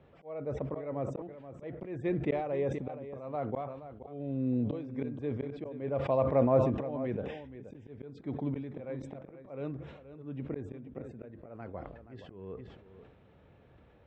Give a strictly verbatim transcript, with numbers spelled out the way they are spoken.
Fora dessa programação, vai presentear aí a cidade de Paranaguá com dois grandes eventos, e o Almeida fala para nós, então, Almeida, esses eventos que o Clube Literário está preparando de presente para a cidade de Paranaguá. Isso.